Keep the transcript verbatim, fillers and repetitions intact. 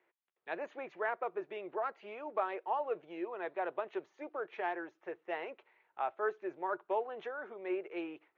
Now, this week's wrap-up is being brought to you by all of you, and I've got a bunch of super chatters to thank. Uh, first is Mark Bollinger, who made a